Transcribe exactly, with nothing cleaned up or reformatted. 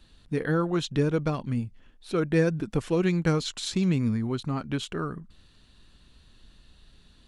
The air was dead about me, so dead that the floating dusk seemingly was not disturbed.